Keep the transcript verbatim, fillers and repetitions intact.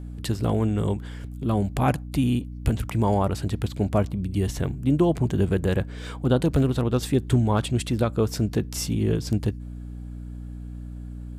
mergeți la un, la un party pentru prima oară, să începeți cu un party B D S M, din două puncte de vedere. Odată pentru că s-ar putea să fie too much, nu știți dacă sunteți, sunteți